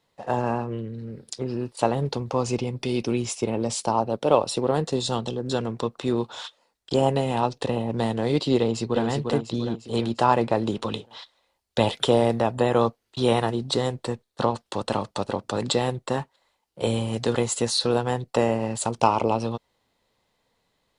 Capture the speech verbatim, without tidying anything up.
Ehm, il Salento un po' si riempie di turisti nell'estate, però sicuramente ci sono delle zone un po' più piene, altre meno. Io ti direi sicuramente di evitare Gallipoli, perché è davvero piena di gente, troppo, troppa, troppa gente, e dovresti assolutamente saltarla, secondo me.